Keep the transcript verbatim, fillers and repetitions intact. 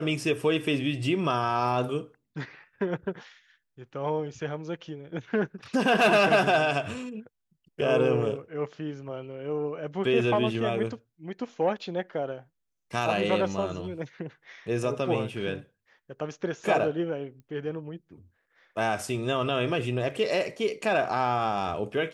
mim que você foi e fez vídeo de mago. Então, encerramos aqui, né? Brincadeira. Eu, Caramba, eu fiz, mano. Eu, é porque fez a falam vídeo de que é mago. muito, muito forte, né, cara? Só Cara, não é, joga sozinho, mano. né? Eu, porra, Exatamente, velho. eu tava estressado ali, Cara, velho, perdendo muito. ah, sim, não, não, imagino. É que, é que, cara, a, o pior é